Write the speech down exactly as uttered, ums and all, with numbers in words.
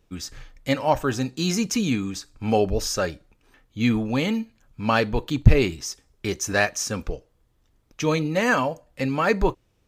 and offers an easy-to-use mobile site. You win, MyBookie pays. It's that simple. Join now and MyBookie